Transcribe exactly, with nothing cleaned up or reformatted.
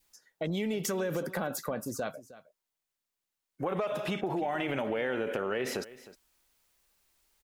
and you need to live with the consequences of it. What about the people who aren't even aware that they're racist?